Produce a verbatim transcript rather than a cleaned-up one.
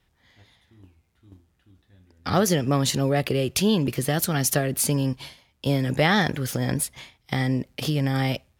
I was an emotional wreck at eighteen because that's when I started singing in a band with Linz, and he and I